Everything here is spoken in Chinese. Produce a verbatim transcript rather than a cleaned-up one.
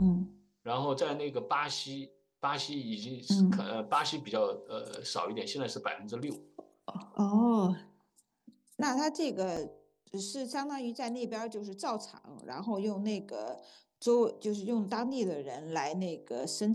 嗯，然后在那个巴西，巴西已经是、嗯、呃巴西比较呃少一点，现在是百分之六。哦，那它这个是相当于在那边就是造厂，然后用那个周就是用当地的人来那个生